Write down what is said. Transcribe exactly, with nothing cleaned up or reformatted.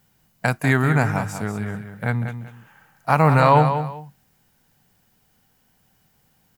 at the Aruna house earlier, and I don't know.